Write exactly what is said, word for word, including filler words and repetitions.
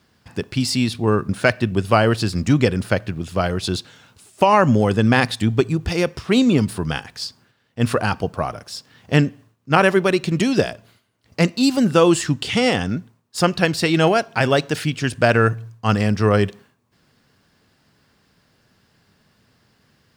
that P Cs were infected with viruses and do get infected with viruses far more than Macs do, but you pay a premium for Macs and for Apple products. And not everybody can do that. And even those who can sometimes say, you know what, I like the features better on Android.